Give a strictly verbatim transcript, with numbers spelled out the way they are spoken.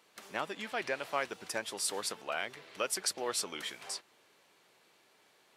Now that you've identified the potential source of lag, let's explore solutions.